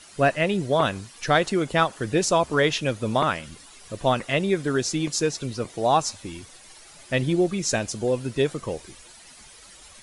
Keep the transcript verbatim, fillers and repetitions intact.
Let any one try to account for this operation of the mind upon any of the received systems of philosophy, and he will be sensible of the difficulty.